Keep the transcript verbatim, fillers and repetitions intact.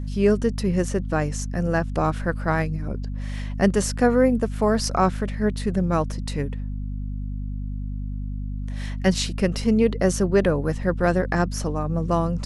yielded to his advice and left off her crying out, and discovering the force offered her to the multitude. And she continued as a widow with her brother Absalom a long